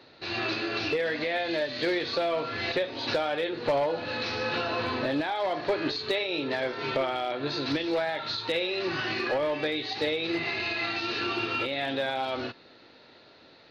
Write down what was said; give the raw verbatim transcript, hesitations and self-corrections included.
Here again at do yourself tips dot info. And now I'm putting stain. I've, uh, this is Minwax stain, oil-based stain. And um,